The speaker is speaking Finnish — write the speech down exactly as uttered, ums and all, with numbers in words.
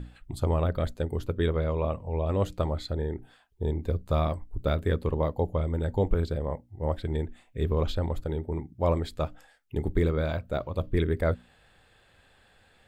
Mutta samaan aikaan sitten, kun sitä pilveä ollaan, ollaan nostamassa, niin, niin tota, kun tämä tietoturva koko ajan menee kompleksemmaksi, niin ei voi olla semmoista niin kuin valmista niin kuin pilveä, että ota pilvi käy.